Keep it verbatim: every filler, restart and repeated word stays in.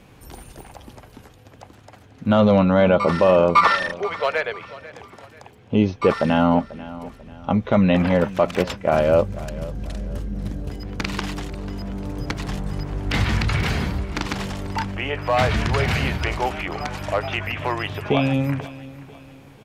Another one right up above. Moving on enemy. He's dipping out. I'm coming in here to fuck this guy up. Be advised, U A V is bingo fuel. R T B for resupply. Ping.